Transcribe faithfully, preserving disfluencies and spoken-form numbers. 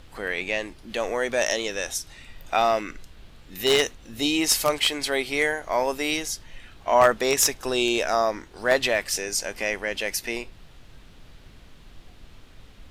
query. Again, don't worry about any of this. Um, the, these functions right here, all of these, are basically um, regexes, okay, regexp.